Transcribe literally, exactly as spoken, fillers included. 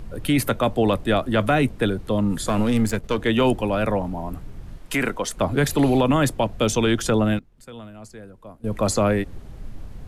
kiistakapulat ja, ja väittelyt on saanut ihmiset oikein joukolla eroamaan kirkosta. yhdeksänkymmentäluvulla naispappeus oli yksi sellainen, sellainen asia, joka, joka sai